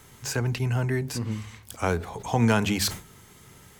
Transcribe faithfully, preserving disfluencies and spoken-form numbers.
seventeen hundreds. Mm-hmm. Uh, Honganji